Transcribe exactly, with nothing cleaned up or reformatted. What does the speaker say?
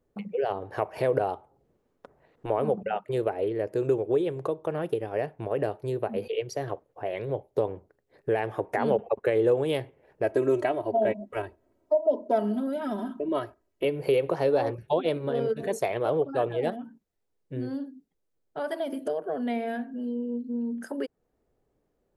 kiểu là học theo đợt, mỗi một đợt như vậy là tương đương một quý, em có có nói chị rồi đó, mỗi đợt như Ừ. vậy thì em sẽ học khoảng một tuần, là em học cả một Ừ. học kỳ luôn á nha, là tương đương cả một học kỳ Ồ, rồi. có một tuần thôi hả? Đúng rồi, em thì em có thể về Ồ, thành phố, em em ừ, thuê khách sạn ở một tuần vậy đó. Ừ. ừ. Ờ, thế này thì tốt rồi nè. Ừ, không bị